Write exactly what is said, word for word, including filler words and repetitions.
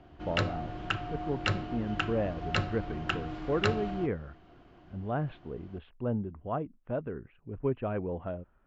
fall out, which will keep me in bread and dripping for a quarter of a year. And lastly, the splendid white feathers with which I will have